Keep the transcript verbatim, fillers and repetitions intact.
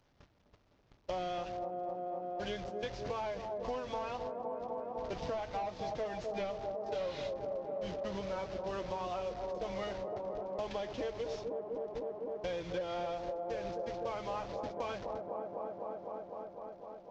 Uh, we're doing six by quarter mile. The track obviously is covered in snow, so use Google Maps a quarter mile out somewhere on my campus. And uh, yeah, just six by mile, six by.